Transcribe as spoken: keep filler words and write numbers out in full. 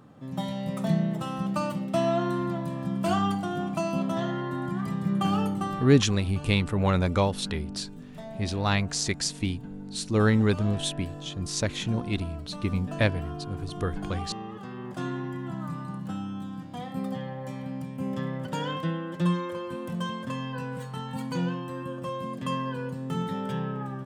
Originally, he came from one of the Gulf states, his lank six feet, slurring rhythm of speech, and sectional idioms giving evidence of his birthplace.